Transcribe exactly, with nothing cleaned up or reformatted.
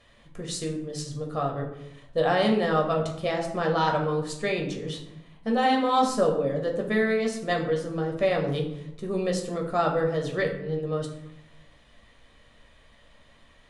pursued Missus Micawber, that I am now about to cast my lot among strangers, and I am also aware that the various members of my family to whom Mister Micawber has written in the most